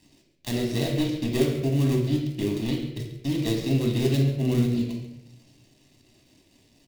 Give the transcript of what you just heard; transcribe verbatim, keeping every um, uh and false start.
Eine sehr wichtige Homologietheorie ist die der singulären Homologie.